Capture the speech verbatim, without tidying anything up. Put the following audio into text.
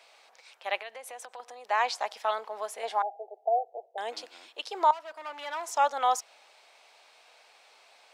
Quero agradecer essa oportunidade de estar aqui falando com você, João, um assunto tão importante Uhum. e que move a economia não só do nosso